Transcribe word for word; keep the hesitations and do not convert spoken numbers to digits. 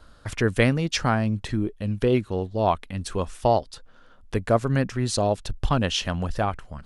After vainly trying to inveigle Locke into a fault, the government resolved to punish him without one.